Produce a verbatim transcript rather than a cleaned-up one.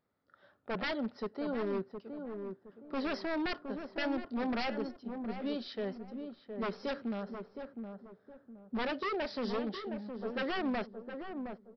Подарим цветы и улыбки. Пусть восьмое марта станет днем радости, любви и счастья для всех нас. Дорогие наши женщины, поздравляем вас